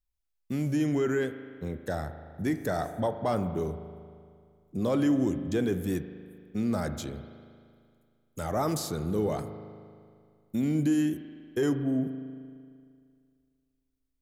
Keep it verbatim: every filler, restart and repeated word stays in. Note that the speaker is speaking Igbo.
ndị nwere nka dịka Kpakpando, Nollywood Genevieve Nnaji na Ramsey Nouah, ndị egwu